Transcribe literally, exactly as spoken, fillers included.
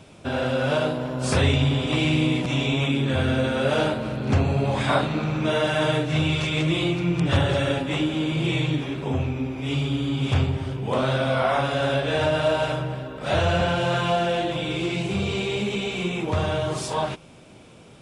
سيدنا محمد النبي الأمي وعلى آله وصحبه